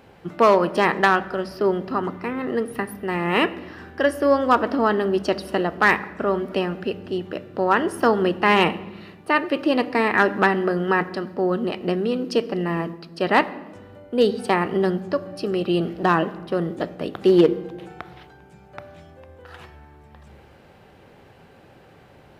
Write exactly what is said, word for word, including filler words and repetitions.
bộ trả đo cơ xuồng thọ mặc cá nâng sát ná cơ xuồng và bạch thọ nâng vị chất sả lập bạ prom tèng phiệt kỳ bẹ bón sâu mấy tà chát với thiên ca ao bàn mừng mặt trong bùa nẹ để miên chết tà chả rách nỉ chát nâng túc chi mì riêng đỏ chôn đợt tẩy tiền